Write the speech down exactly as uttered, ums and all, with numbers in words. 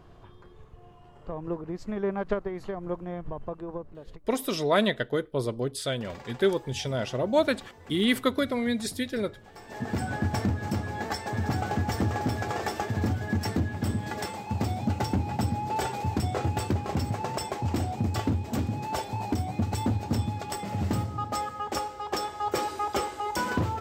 तो हम लोग риск не लेना चाहते, इसलिए हम लोग ने पापा के ऊपर प्लास्टिक. Просто желание какое-то позаботиться о нем. И ты вот начинаешь работать, и в какой-то момент действительно...